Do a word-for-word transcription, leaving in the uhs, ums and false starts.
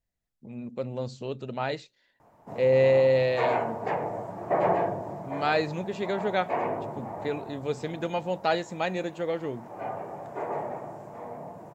quando lançou e tudo mais. É... Mas nunca cheguei a jogar. Tipo, pelo... E você me deu uma vontade assim, maneira de jogar o jogo.